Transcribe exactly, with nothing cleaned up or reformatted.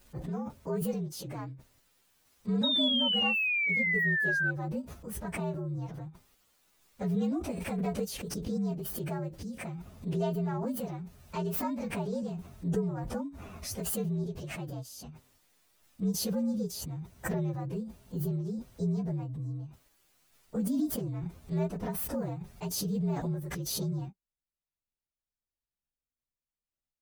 но озеро Мичиган. Много и много раз вид безмятежной воды успокаивал нервы. В минуты, когда точка кипения достигала пика, глядя на озеро, Алессандро Корелли думал о том, что все в мире приходящее. Ничего не вечно, кроме воды, земли и неба над ними. Удивительно, но это простое, очевидное умозаключение